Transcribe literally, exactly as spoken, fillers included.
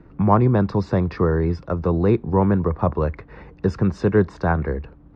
Monumental sanctuaries of the late Roman Republic is considered standard.